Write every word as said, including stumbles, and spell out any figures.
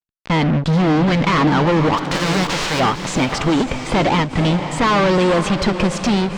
"And you and Anna will walk to the registry office next week," said Anthony, sourly as he took his tea.